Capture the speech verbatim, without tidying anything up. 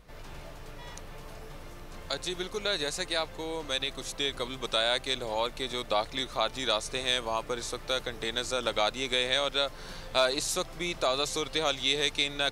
जी बिल्कुल, जैसा कि आपको मैंने कुछ देर कबल बताया कि लाहौर के जो दाखिली खारजी रास्ते हैं वहाँ पर इस वक्त कंटेनर्स लगा दिए गए हैं और इस वक्त भी ताज़ा सूरत हाल ये है कि इन